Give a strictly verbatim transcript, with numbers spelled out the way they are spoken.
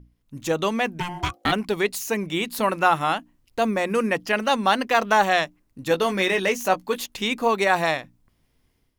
ਜਦੋਂ ਮੈਂ ਦਿਨ ਦੇ ਅੰਤ ਵਿੱਚ ਸੰਗੀਤ ਸੁਣਦਾ ਹਾਂ ਤਾਂ ਮੈਨੂੰ ਨੱਚਣ ਦਾ ਮਨ ਕਰਦਾ ਹੈ ਜਦੋਂ ਮੇਰੇ ਲਈ ਸਭ ਕੁੱਝ ਠੀਕ ਹੋ ਗਿਆ ਹੈ।